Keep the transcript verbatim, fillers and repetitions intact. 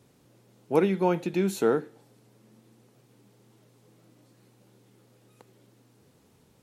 What are you going to do, sir?